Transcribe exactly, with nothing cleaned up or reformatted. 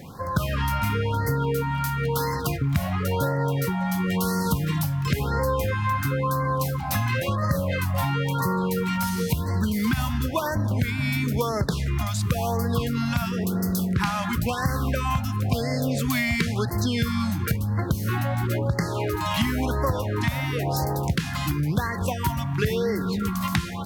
Remember when we were first falling in love, how we planned all the things we would do. Beautiful days, nights all ablaze.